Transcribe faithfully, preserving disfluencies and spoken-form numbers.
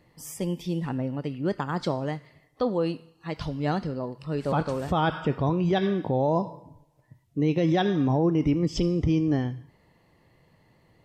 升天係咪我哋如果打坐咧，都會係同樣一條路去到嗰度咧？佛法就講因果，你嘅因唔好，你點升天啊？